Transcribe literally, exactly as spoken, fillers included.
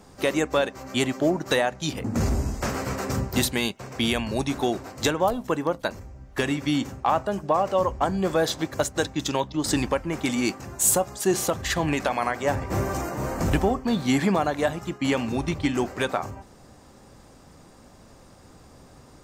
Career पर ये report तैयार की है, जिसमें पीएम मोदी को जलवायु परिवर्तन, गरीबी, आतंकवाद और अन्य वैश्विक स्तर की चुनौतियों से निपटने के लिए सबसे सक्षम नेता माना गया है। रिपोर्ट में यह भी माना गया है कि पीएम मोदी की लोकप्रियता